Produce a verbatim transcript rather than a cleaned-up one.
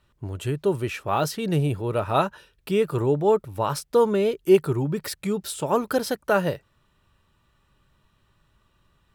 मुझे तो विश्वास ही नहीं हो रहा कि एक रोबोट वास्तव में एक रूबिक्स क्यूब सॉल्व कर सकता है!